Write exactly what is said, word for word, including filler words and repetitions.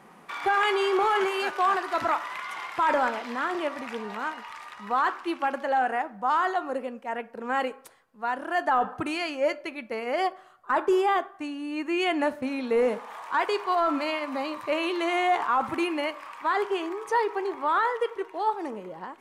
காணி மொழி போனதுக்கு அப்புறம் பாடுவாங்க. நாங்க எப்படி தெரியுமா, வாத்தி படத்துல வர பாலமுருகன் கேரக்டர் மாதிரி வர்றதை அப்படியே ஏத்துக்கிட்டு அடியா தீது என்ன ஃபீலு அடிப்போமே மெய் ஃபெயிலு அப்படின்னு வாழ்க்கையை என்ஜாய் பண்ணி வாழ்ந்துட்டு போகணுங்க ஐயா.